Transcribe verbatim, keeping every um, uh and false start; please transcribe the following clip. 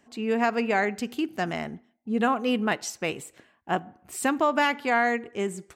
Do you have a yard to keep them in? You don't need much space. A simple backyard is